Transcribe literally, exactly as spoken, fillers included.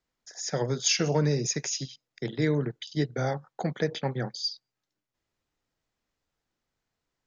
Sa serveuse chevronnée et sexy et Léo le pilier de bar complètent l'ambiance.